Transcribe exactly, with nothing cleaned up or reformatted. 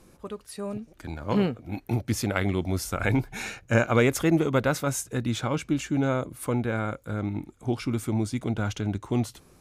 Produktion. Genau, hm. ein bisschen Eigenlob muss sein. Äh, aber jetzt reden wir über das, was äh, die Schauspielschüler von der ähm, Hochschule für Musik und Darstellende Kunst